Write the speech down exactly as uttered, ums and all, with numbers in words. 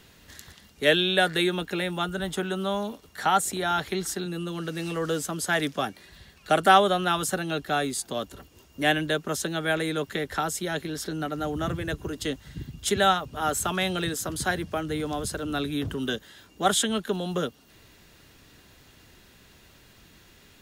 എല്ലാ ദൈവമക്കളെയും വന്ദനം ചൊല്ലുന്നു. ഖാസിയ ഹിൽസിൽ നിന്നുകൊണ്ട് നിങ്ങളോട് സംസാരിപ്പാൻ കർത്താവ് തന്ന അവസരങ്ങൾക്കായി സ്തോത്രം. ഞാൻ എൻ്റെ പ്രസംഗവേളയിലൊക്കെ ഖാസിയ ഹിൽസിൽ നടന്ന ഉണർവിനെക്കുറിച്ച് ചില സമയങ്ങളിൽ സംസാരിപ്പാൻ ദൈവം അവസരം നൽകിയിട്ടുണ്ട്. വർഷങ്ങൾക്ക് മുമ്പ്